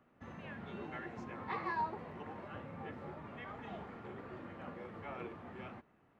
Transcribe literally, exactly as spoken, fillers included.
Uh-oh. Got it, yeah.